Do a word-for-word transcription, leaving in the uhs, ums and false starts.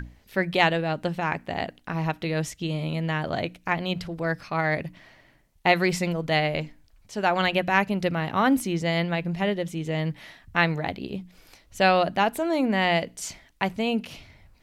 forget about the fact that I have to go skiing and that like I need to work hard every single day so that when I get back into my on season, my competitive season, I'm ready. So that's something that I think